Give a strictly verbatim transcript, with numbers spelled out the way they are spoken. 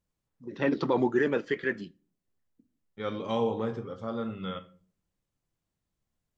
بتهيألي تبقى مجرمة الفكرة دي. يلا اه والله تبقى فعلا